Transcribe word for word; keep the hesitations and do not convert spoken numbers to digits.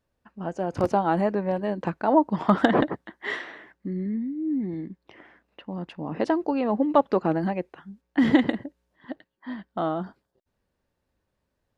맞아. 저장 안 해두면은 다 까먹고. 음, 좋아, 좋아. 해장국이면 혼밥도 가능하겠다. 어.